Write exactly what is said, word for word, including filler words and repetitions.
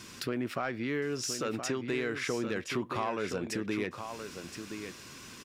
twenty-five years twenty-five until years, they are showing their true colors, until they are